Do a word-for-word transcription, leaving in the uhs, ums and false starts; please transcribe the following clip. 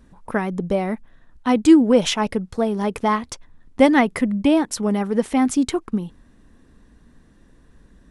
cried the bear. "I do wish I could play like that. Then I could dance whenever the fancy took me."